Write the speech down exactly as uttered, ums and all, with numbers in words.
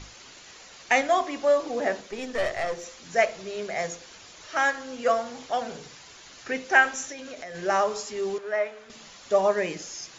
I know people who have been the exact name as Han Yong Hong, Pritam Singh and Lau Siew Lang Doris.